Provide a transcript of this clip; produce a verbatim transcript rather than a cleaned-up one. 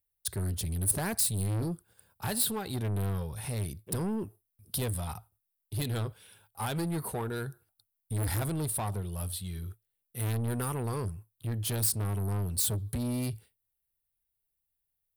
discouraging. And if that's you, I just want you to know, hey, don't give up. You know, I'm in your corner. Your Heavenly Father loves you, and you're not alone. You're just not alone. So be